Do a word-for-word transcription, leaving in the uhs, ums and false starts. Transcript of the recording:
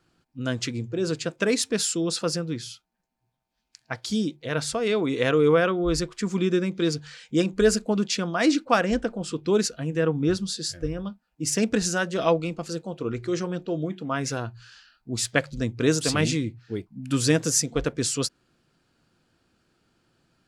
na antiga empresa, eu tinha três pessoas fazendo isso. Aqui era só eu, era, eu era o executivo líder da empresa. E a empresa, quando tinha mais de quarenta consultores, ainda era o mesmo sistema é. e sem precisar de alguém para fazer controle. Aqui hoje aumentou muito mais a, o espectro da empresa, tem Sim. mais de Oi. duzentas e cinquenta pessoas